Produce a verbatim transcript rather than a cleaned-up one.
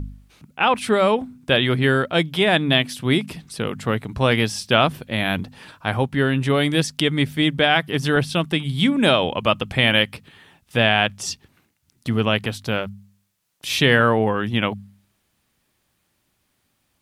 outro that you'll hear again next week. So Troy can plug his stuff, and I hope you're enjoying this. Give me feedback. Is there something you know about the Panic that you would like us to share, or, you know,